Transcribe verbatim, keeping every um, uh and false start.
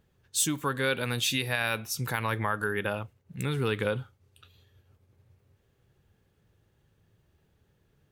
super good. And then she had some kind of like margarita. It was really good.